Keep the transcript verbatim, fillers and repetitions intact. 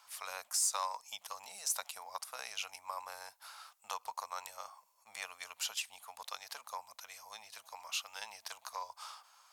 Flexo i to nie jest takie łatwe, jeżeli mamy do pokonania wielu, wielu przeciwników, bo to nie tylko materiały, nie tylko maszyny, nie tylko